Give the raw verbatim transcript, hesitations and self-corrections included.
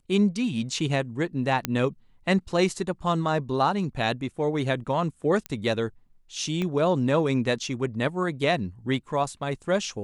Indeed, she had written that note and placed it upon my blotting pad before we had gone forth together, she well knowing that she would never again recross my threshold.